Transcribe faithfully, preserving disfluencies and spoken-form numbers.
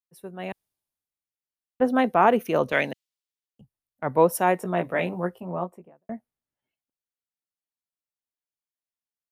this with my how does my body feel during the Are both sides of my brain working well together?